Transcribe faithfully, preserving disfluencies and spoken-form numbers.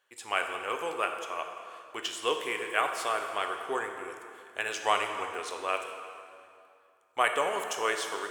to my Lenovo laptop, which is located outside of my recording booth and is running Windows eleven. My D A W of choice for